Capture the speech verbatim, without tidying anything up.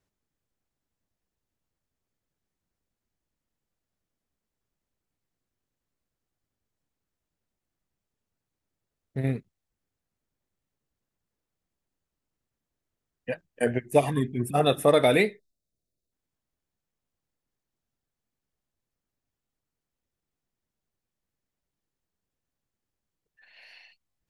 مم. يعني بتنصحني بتنصحني اتفرج عليه؟